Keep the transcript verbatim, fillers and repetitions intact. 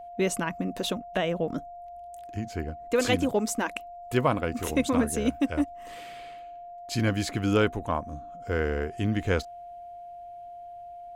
ved at snakke med en person, der er i rummet. Helt sikkert. Det var en Tina. rigtig rumsnak. Det var en rigtig rumsnak, ja, ja. Tina, vi skal videre i programmet, øh, inden vi kaster